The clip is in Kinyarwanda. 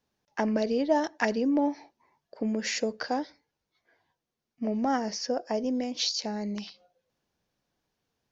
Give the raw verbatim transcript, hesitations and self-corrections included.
amarira arimo kumushoka mu maso ari menshi cyane